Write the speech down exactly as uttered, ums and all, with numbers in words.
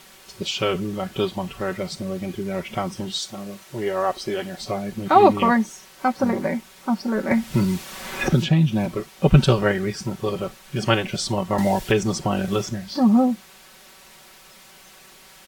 The show move back to his monk address and we can do the Irish dancing. Just know that we are absolutely on your side. Oh, of course. Absolutely. Absolutely. Hmm. It's been changed now, but up until very recently, this might interest some of our more business-minded listeners. Uh-huh.